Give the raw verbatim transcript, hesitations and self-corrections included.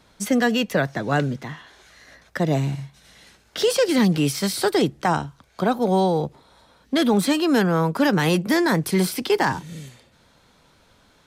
생각이 들었다고 합니다. 그래, 기적이란 게 있을 수도 있다. 그러고 내 동생이면은 그래 많이는 안 틀렸을 기다.